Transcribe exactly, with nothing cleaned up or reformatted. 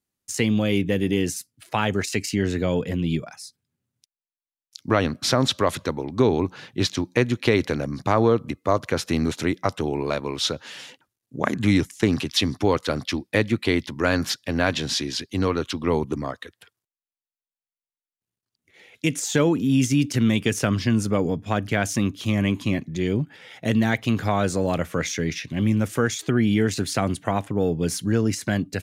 same way that it is five or six years ago in the U S. Brian, Sounds Profitable goal is to educate and empower the podcast industry at all levels. Why do you think it's important to educate brands and agencies in order to grow the market? It's so easy to make assumptions about what podcasting can and can't do, and that can cause a lot of frustration. I mean, the first three years of Sounds Profitable was really spent